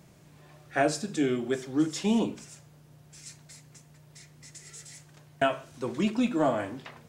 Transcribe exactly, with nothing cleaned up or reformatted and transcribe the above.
has to do with routine. Now, the weekly grind